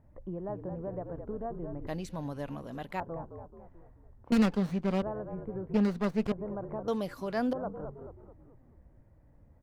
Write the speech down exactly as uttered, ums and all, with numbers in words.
y el alto nivel de apertura de un mecanismo moderno de mercado. China considerará las instituciones básicas del mercado mejorando la producción